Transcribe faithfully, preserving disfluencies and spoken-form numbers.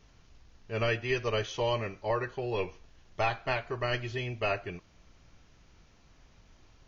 an idea that I saw in an article of Backpacker magazine back in